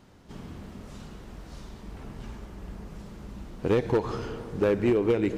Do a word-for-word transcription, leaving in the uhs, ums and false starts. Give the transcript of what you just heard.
Rekoh da je bio veliki